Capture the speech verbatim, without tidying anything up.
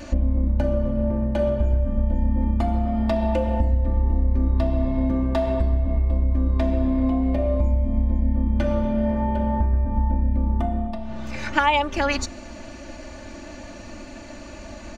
Hi, I'm Kelly.